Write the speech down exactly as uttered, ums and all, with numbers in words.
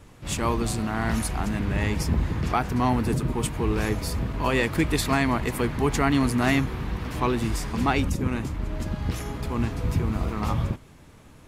Shoulders and arms, and then legs. But at the moment it's a push-pull legs. Oh yeah, quick disclaimer, if I butcher anyone's name, apologies. I might tune it, tune it, tune it, I don't know.